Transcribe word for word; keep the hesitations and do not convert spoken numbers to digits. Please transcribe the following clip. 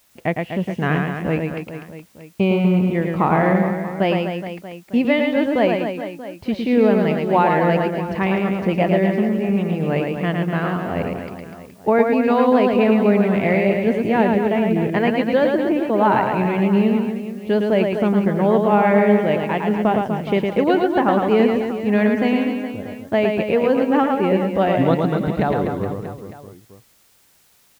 extra snacks like in your car, like even just like tissue and like water, like you can tie them up together or something and you like hand them out, like. Or if you know, like, hey, I'm going to an area, just, yeah, do what I do. And, like, it doesn't take a lot, you know what I mean? Just, like, some granola bars, like, I just bought some chips. It wasn't the healthiest, you know what I'm saying? Like, it wasn't the healthiest, but... You want some empty calories, bro.